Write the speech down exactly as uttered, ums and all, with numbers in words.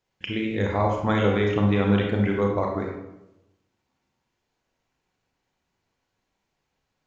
Approximately a half mile away from the American River Parkway.